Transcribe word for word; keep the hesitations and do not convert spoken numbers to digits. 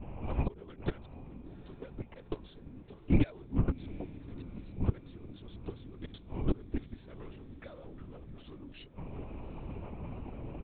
Vamos a levantar toda aplicación legal acciones o situaciones o del desarrollo de cada una de las soluciones.